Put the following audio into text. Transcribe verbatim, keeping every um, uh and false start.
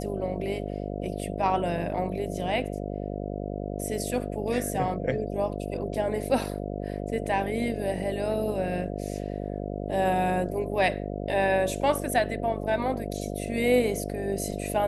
français ou l'anglais et que tu parles euh, anglais direct, c'est sûr que pour eux, c'est un peu genre, tu fais aucun effort. Tu sais, t'arrives, euh, hello. euh, euh, donc, ouais. Euh, je pense que ça dépend vraiment de qui tu es et ce que si tu fais un